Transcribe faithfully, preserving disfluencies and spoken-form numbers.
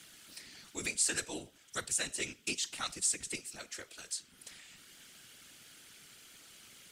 with each syllable representing each counted sixteenth note triplet.